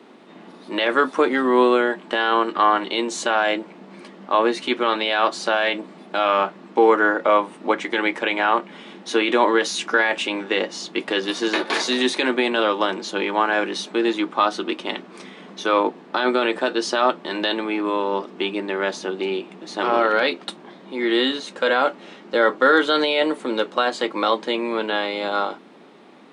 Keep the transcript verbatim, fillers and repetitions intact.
Never put your ruler down on inside. Always keep it on the outside uh, border of what you're going to be cutting out, so you don't risk scratching this, because this is this is just going to be another lens, so you want to have it as smooth as you possibly can. So I'm going to cut this out, and then we will begin the rest of the assembly. Alright, here it is, cut out. There are burrs on the end from the plastic melting when I uh,